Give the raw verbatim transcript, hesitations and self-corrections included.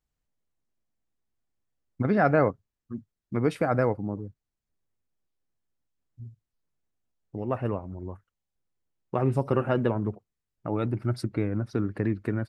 مفيش عداوه، ما بيبقاش في عداوه في الموضوع. والله حلو يا عم والله. واحد بيفكر يروح يقدم عندكم، او يقدم في نفس الك... نفس الكارير كده،